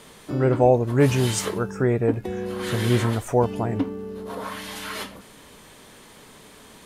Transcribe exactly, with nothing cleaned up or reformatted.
rid of all the ridges that were created from using the foreplane.